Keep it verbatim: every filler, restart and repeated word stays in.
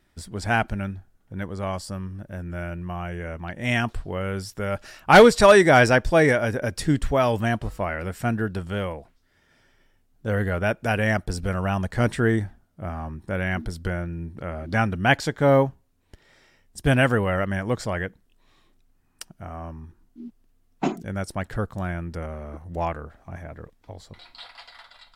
was happening, and it was awesome. And then my uh, my amp was the. I always tell you guys I play a, a two twelve amplifier, the Fender DeVille. There we go. That that amp has been around the country. Um, that amp has been uh, down to Mexico. It's been everywhere. I mean, it looks like it. Um, and that's my Kirkland uh, water I had also.